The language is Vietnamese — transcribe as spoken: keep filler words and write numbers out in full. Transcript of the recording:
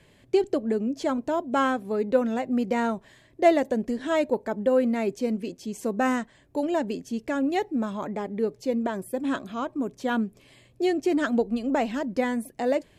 tiếp tục đứng trong top ba với Don't Let Me Down. Đây là tuần thứ hai của cặp đôi này trên vị trí số ba, cũng là vị trí cao nhất mà họ đạt được trên bảng xếp hạng Hot một trăm. Nhưng trên hạng mục những bài hát Dance, Alex